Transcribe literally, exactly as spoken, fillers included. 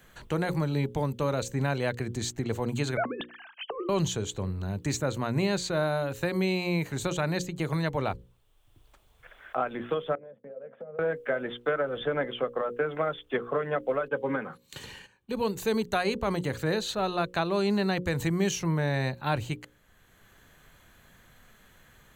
Τον έχουμε λοιπόν τώρα στην άλλη άκρη της τηλεφωνικής γραμμής, Launceston της Τασμανίας. Θέμη, Χριστός Ανέστη και χρόνια πολλά. Αληθώς Ανέστη Αλέξανδρε, καλησπέρα σε εσένα και στους ακροατές μας και χρόνια πολλά και από μένα. Λοιπόν Θέμη, τα είπαμε και χθες, αλλά καλό είναι να υπενθυμίσουμε αρχικά